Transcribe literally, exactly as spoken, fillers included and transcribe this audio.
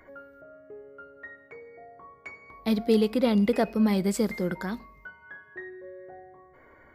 അരിപ്പയിലേക്ക് രണ്ട് കപ്പ് മൈദ ചേർത്ത് കൊടുക്കാം.